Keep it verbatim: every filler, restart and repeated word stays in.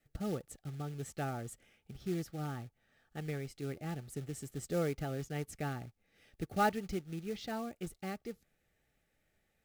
poets among the stars, and here's why. I'm Mary Stewart Adams, and this is the Storyteller's Night Sky. The quadrantid meteor shower is active